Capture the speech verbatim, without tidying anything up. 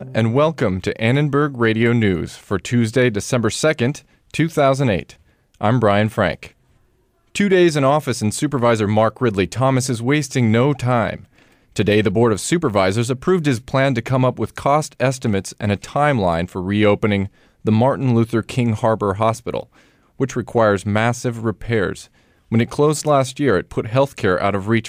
And welcome to Annenberg Radio News for Tuesday, December second, two thousand eight. I'm Brian Frank. Two days in office and Supervisor Mark Ridley Thomas is wasting no time. Today, the Board of Supervisors approved his plan to come up with cost estimates and a timeline for reopening the Martin Luther King Harbor Hospital, which requires massive repairs. When it closed last year, it put healthcare out of reach